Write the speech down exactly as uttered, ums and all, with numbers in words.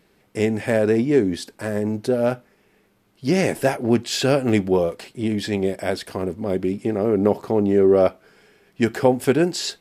in how they're used. And uh, yeah, that would certainly work, using it as kind of maybe, you know, a knock on your uh, your confidence.